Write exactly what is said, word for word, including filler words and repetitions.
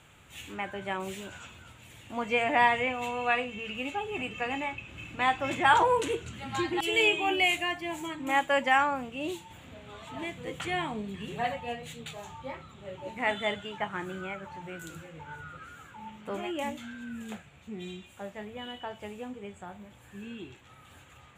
मैं तो जाऊंगी, मुझे अरे वो वाली वीडियो नहीं पाई रीत का कहना मैं तो जाऊंगी, कुछ नहीं बोलेगा जमा, मैं तो जाऊंगी, मैं तो जाऊंगी। घर घर की कहानी है कुछ दे दी तो मैं यार कल चली जाना, कल चली जाऊंगी तेरे साथ में।